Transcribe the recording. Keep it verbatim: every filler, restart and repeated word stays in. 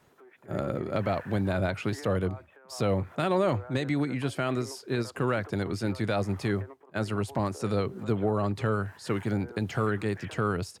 uh, about when that actually started. So I don't know. Maybe what you just found is is correct, and it was in two thousand two as a response to the the war on terror, so we could in, interrogate the terrorists.